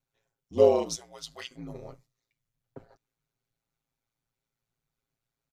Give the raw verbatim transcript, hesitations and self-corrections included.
loves and was waiting on.